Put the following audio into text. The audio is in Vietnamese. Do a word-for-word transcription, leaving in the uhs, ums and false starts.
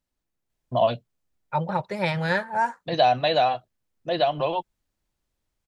Nội. Ông có học tiếng Hàn mà đó. Nãy giờ nãy giờ nãy giờ ông đố